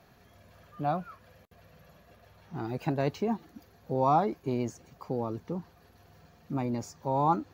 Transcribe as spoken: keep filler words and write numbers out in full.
Now uh, I can write here y is equal to minus one